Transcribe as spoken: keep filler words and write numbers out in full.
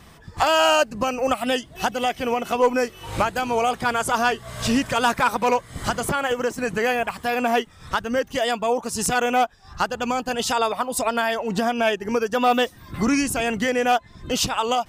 aad baan u naxnay hadda laakiin waan qabownay maadaama walaalkaan as ahay shahiidka Allah ka aqbalo hadda saana ay wareysanays deegaanka dhex taaganahay hadda meedkii ayaan baabuurka sii saarayna hadda dhamaantan insha Allah waxaan u soconahay oo jahanahay degmada Jamaame gurigiisa ayaan geenaynaa insha Allah